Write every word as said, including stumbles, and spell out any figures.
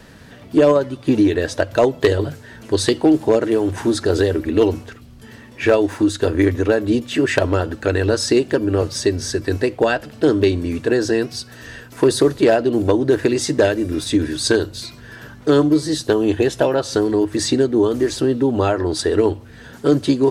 E ao adquirir esta cautela, você concorre a um Fusca zero quilômetro. Já o Fusca Verde Radicchio, chamado Canela Seca, mil novecentos e setenta e quatro, também mil e trezentos, foi sorteado no Baú da Felicidade do Silvio Santos. Ambos estão em restauração na oficina do Anderson e do Marlon Seron, antigo